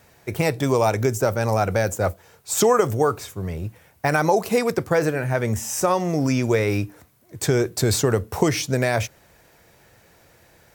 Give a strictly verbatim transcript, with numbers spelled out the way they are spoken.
They can't do a lot of good stuff and a lot of bad stuff, sort of works for me. And I'm okay with the president having some leeway to, to sort of push the national